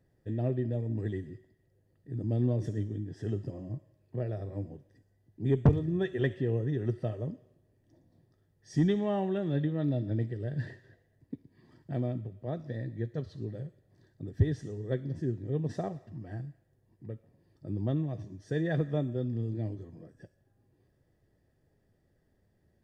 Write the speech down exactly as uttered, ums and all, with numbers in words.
நாடி நரம்புகளில் இந்த மண் வாசனை கொஞ்சம் செலுத்தணும். வேளாராமூர்த்தி மிகப்பெருந்த இலக்கியவாதி, எழுத்தாளர். சினிமாவில் நடிவேன் நான் நினைக்கல. ஆனால் இப்போ பார்த்தேன் கெட்டப்ஸ் கூட அந்த ஃபேஸில் ஒரு ரெக்னஸ் இருக்குங்க. ரொம்ப சாஃப்ட் மேன். பட் அந்த மண் வாசனை சரியாகத்தான் இருந்ததுங்க அவங்க ராஜா.